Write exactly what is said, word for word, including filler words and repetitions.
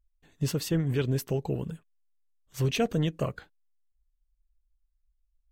не совсем верно истолкованы. Звучат они так.